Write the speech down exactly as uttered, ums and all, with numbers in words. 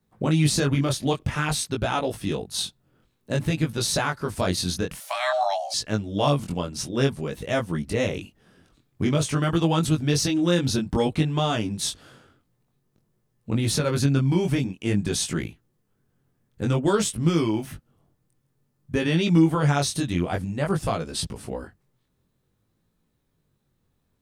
One of you said we must look past the battlefields and think of the sacrifices that families and loved ones live with every day. We must remember the ones with missing limbs and broken minds. When you said I was in the moving industry, and the worst move that any mover has to do, I've never thought of this before.